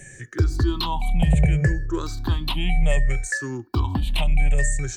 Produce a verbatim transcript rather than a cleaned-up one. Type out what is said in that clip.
Ist dir noch nicht genug, du hast keinen Gegnerbezug. Doch ich kann dir das nicht